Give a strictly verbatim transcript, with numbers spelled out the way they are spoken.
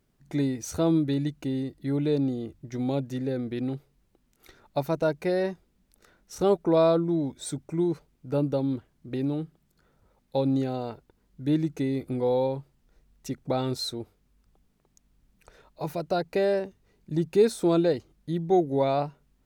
Kli sram belike yoleni jumat dilem benu. Afatake sram kloalu suklu dandam benu onia belike ngɔ tikpanso. Afatake like suanlei ibogwa